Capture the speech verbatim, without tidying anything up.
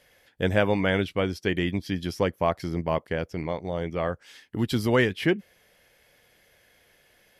and have them managed by the state agency, just like foxes and bobcats and mountain lions are, which is the way it should.